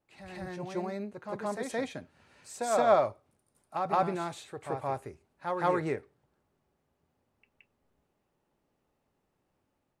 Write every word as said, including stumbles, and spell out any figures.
can, can join, join the conversation. The conversation. So, so Abhinash, Abhinash Tripathi, Tripathi, how are how you? Are you?